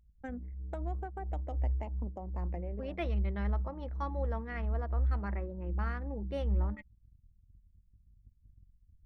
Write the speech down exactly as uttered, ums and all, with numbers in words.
มันตองก็ค่อย ๆ ต๊อก ๆ แต๊ก ๆ ของตองตามไปเรอุุ๊ย ่อย ๆ แต่อย่างน้อย ๆ เราก็มีข้อมูลแล้วไงว่า เราต้องทำอะไรยังไงบ้าง หนูเก่งแล้ว นะ